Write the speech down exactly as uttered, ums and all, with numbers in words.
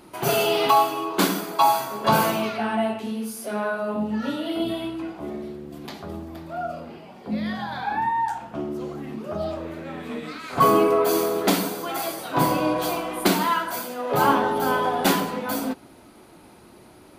Why you gotta be so mean? Yeah.